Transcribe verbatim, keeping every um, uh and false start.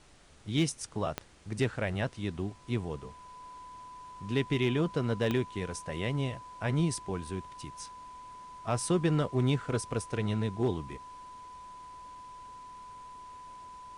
Есть склад, где хранят еду и воду. Для перелета на далекие расстояния они используют птиц. Особенно у них распространены голуби.